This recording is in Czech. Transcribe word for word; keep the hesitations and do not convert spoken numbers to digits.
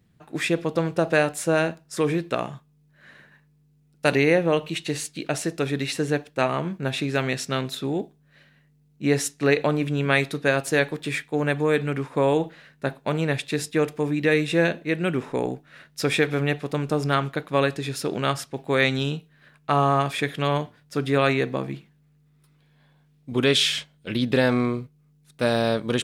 už je potom ta práce složitá. Tady je velký štěstí asi to, že když se zeptám našich zaměstnanců, jestli oni vnímají tu práci jako těžkou nebo jednoduchou, tak oni naštěstí odpovídají, že jednoduchou, což je ve mně potom ta známka kvality, že jsou u nás spokojení a všechno, co dělají, je baví. Budeš lídrem v té, budeš